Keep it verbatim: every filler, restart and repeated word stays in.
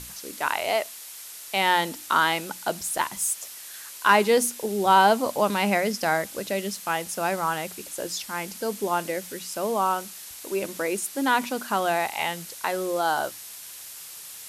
sweet diet, and I'm obsessed. I just love when my hair is dark, which I just find so ironic because I was trying to go blonder for so long, but we embraced the natural color, and I love